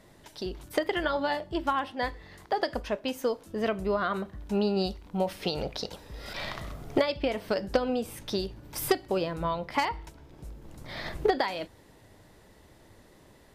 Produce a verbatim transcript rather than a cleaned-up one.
cytrynowe i ważne, do tego przepisu zrobiłam mini muffinki. Najpierw do miski wsypuję mąkę, dodaję